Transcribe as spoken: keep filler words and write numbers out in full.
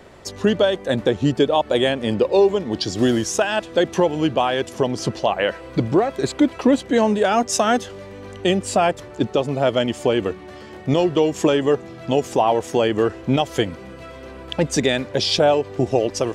It's pre-baked and they heat it up again in the oven, which is really sad. They probably buy it from a supplier. The bread is good crispy on the outside. Inside, it doesn't have any flavor. No dough flavor, no flour flavor, nothing. It's again a shell who holds everything.